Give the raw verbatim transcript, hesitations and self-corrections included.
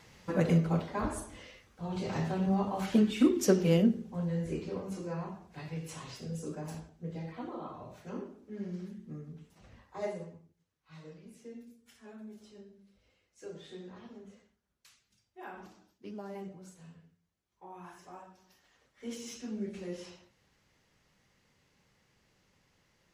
Bei dem Podcast braucht ihr einfach nur auf YouTube zu gehen und dann seht ihr uns sogar, weil wir zeichnen es sogar mit der Kamera auf. Ne? Mhm. Mhm. Also, hallo Lieschen. Hallo Mädchen. So, schönen Abend. Ja. Wie war dein Ostern? Oh, es war richtig gemütlich.